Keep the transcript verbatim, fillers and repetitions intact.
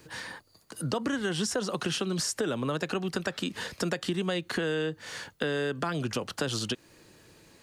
Dobry reżyser z określonym stylem. On nawet jak robił ten taki, ten taki remake y, y, Bang Job też z